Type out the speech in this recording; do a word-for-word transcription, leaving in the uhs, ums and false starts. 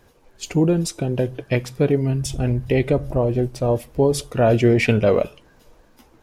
Students conduct experiments and take up projects of post-graduation level.